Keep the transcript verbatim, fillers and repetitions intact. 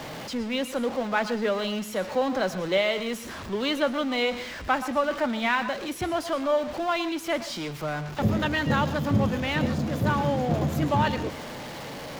Ativista no combate à violência contra as mulheres, Luísa Brunet, participou da caminhada e se emocionou com a iniciativa. É fundamental para esses movimentos que são simbólicos.